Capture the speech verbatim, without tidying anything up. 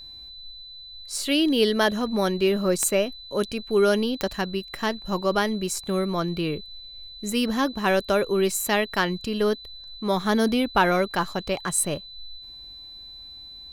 শ্ৰী নীলমাধৱ মন্দিৰ হৈছে অতি পুৰণি তথা বিখ্যাত ভগৱান বিষ্ণুৰ মন্দিৰ যি ভাগ ভাৰতৰ উৰিষ্যাৰ কাণ্টিলোত মহানদীৰ পাৰৰ কাষতে আছে।